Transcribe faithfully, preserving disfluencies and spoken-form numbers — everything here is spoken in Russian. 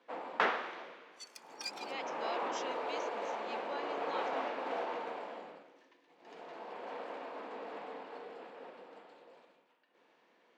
Блять, хорошая песня, съебали нахуй.